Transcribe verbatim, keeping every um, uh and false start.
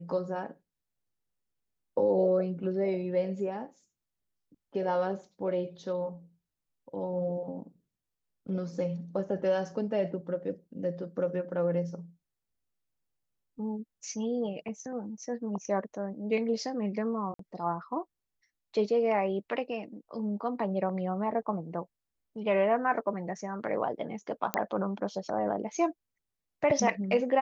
cosas o incluso de vivencias que dabas por hecho o no sé, o hasta te das cuenta de tu propio, de tu propio progreso. Mm, sí, eso, eso es muy cierto. Yo incluso en mi último trabajo, yo llegué ahí porque un compañero mío me recomendó. Y era una recomendación, pero igual tenías que pasar por un proceso de evaluación. Pero o sea, Ujú. es